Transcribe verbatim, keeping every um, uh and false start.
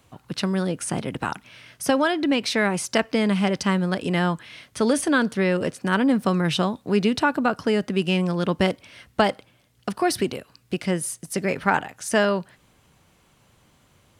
which I'm really excited about. So I wanted to make sure I stepped in ahead of time and let you know to listen on through. It's not an infomercial. We do talk about Clio at the beginning a little bit, but of course we do, because it's a great product. So